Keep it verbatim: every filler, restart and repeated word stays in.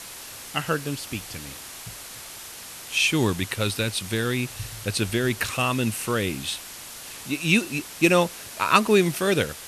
I heard them speak to me. Sure, because that's very that's a very common phrase. You you, you know, I'll go even further.